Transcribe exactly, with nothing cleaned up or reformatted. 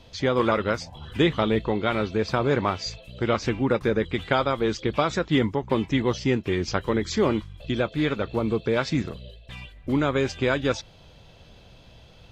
Si a lo largas, déjale con ganas de saber más, pero asegúrate de que cada vez que pase tiempo contigo siente esa conexión, y la pierda cuando te has ido. Una vez que hayas